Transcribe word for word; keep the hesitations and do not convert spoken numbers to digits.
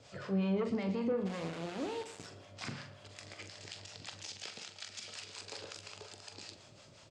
with maybe the rings.